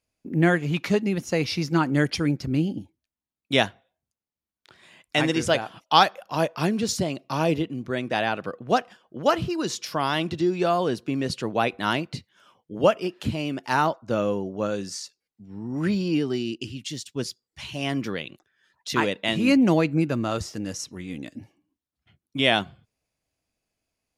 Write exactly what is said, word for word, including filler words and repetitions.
nur- he couldn't even say she's not nurturing to me. Yeah. And I then he's like, I, I, I'm just saying I didn't bring that out of her. What what he was trying to do, y'all, is be Mister White Knight. What it came out, though, was really, he just was pandering to I, it. And he annoyed me the most in this reunion. Yeah.